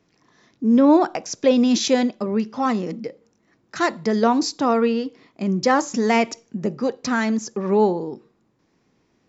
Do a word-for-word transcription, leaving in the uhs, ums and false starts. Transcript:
No explanation required. Cut the long story and just let the good times roll.